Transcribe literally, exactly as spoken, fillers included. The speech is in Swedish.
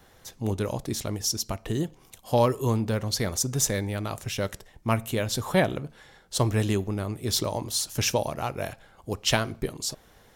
moderat islamistiskt parti, har under de senaste decennierna försökt markera sig själv som religionen islams försvarare och champions.